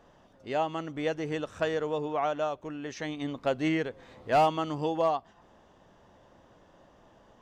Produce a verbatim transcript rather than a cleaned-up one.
या मन बियदिहिल खैर व हुवा अला कुल्लि शैइन क़दीर, या मन हुवा